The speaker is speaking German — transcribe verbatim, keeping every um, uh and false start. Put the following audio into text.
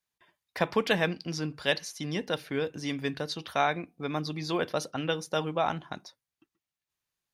Kaputte Hemden sind prädestiniert dafür, sie im Winter zu tragen, wenn man sowieso etwas anderes darüber anhat.